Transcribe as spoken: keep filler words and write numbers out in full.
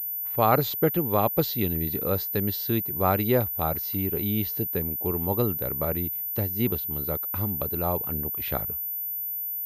فارس پٮ۪ٹھٕ واپس یِنہٕ وِزِ ٲس تٔمِس سۭتۍ واریاہ فارسی رئیس تہٕ تٔمۍ کوٚر مۄغل دربٲرۍ تہذیبس منٛز اکھ اہم بدلاو اَننُک اِشارٕ۔